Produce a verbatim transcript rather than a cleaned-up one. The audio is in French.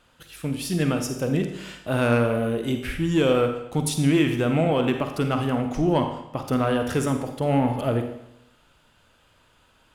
qui font du cinéma cette année, euh, et puis euh, continuer évidemment les partenariats en cours, partenariats très importants avec